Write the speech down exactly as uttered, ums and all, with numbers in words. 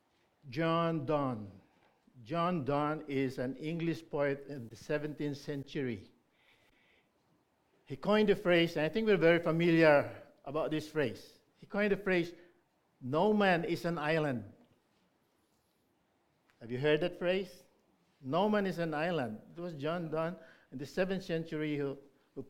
John Donne. John Donne is an English poet in the seventeenth century. He coined the phrase, and I think we're very familiar about this phrase. He coined the phrase, "No man is an island." Have you heard that phrase? No man is an island. It was John Donne in the seventh century who, who